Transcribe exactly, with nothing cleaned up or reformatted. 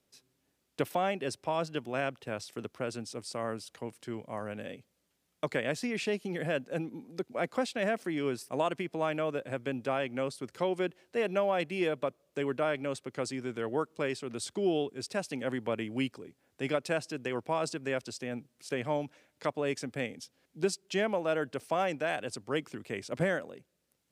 defined as positive lab tests for the presence of SARS CoV two R N A. Okay, I see you shaking your head, and the my question I have for you is, a lot of people I know that have been diagnosed with COVID, they had no idea, but they were diagnosed because either their workplace or the school is testing everybody weekly. They got tested, they were positive, they have to stand, stay home, a couple aches and pains. This JAMA letter defined that as a breakthrough case, apparently.